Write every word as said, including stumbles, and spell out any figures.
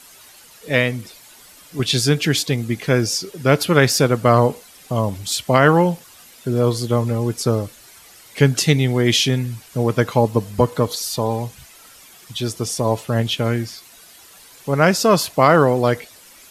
And which is interesting because that's what I said about um, Spiral. For those that don't know, it's a continuation of what they call the Book of Saw, which is the Saw franchise. When I saw Spiral, like,